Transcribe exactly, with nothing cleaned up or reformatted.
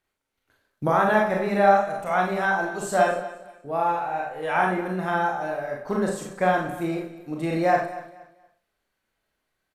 معاناة كبيرة تعانيها الأسر ويعاني منها كل السكان في مديريات